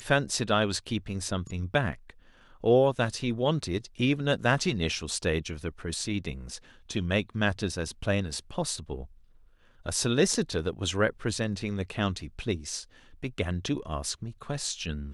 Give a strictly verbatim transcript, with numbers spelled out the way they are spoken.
fancied I was keeping something back, or that he wanted, even at that initial stage of the proceedings, to make matters as plain as possible, a solicitor that was representing the county police began to ask me questions.